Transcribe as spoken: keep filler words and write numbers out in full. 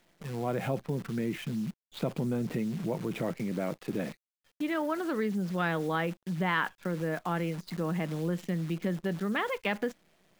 and a lot of helpful information supplementing what we're talking about today. You know, one of the reasons why I like that for the audience to go ahead and listen, because the dramatic episode